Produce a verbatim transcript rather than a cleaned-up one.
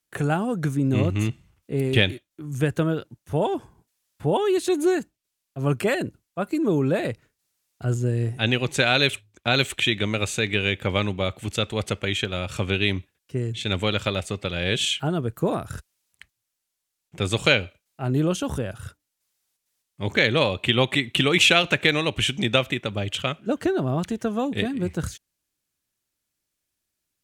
קלאו הגבינות, כן. ואתה אומר, פה, פה יש את זה, אבל כן, פאקינג מעולה. אז... אני רוצה, א', א', כשיגמר הסגר, קבענו בקבוצת וואטסאפ ההיא של החברים, כן. שנבוא אליך לעשות על האש. אנא, בכוח. אתה זוכר? אני לא שוכח. אוקיי, לא, כי לא, כי, כי לא אישרת כן או לא, פשוט נידבתי את הבית שלך. לא, כן, אמרתי תבואו, כן, בטח.